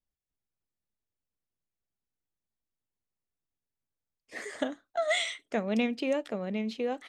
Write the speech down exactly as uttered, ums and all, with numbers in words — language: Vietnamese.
Cảm ơn em trước, cảm ơn em trước.